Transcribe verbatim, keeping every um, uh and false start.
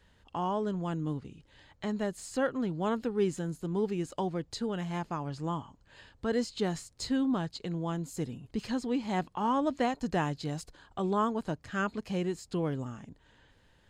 all in one movie. And that's certainly one of the reasons the movie is over two and a half hours long. But it's just too much in one sitting because we have all of that to digest along with a complicated storyline.